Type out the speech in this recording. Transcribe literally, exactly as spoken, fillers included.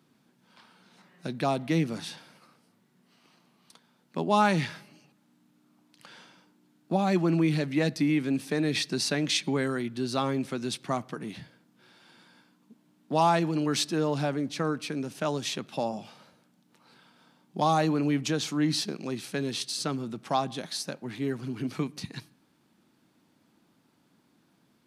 that God gave us. But why, why when we have yet to even finish the sanctuary designed for this property? Why when we're still having church in the fellowship hall? Why when we've just recently finished some of the projects that were here when we moved in?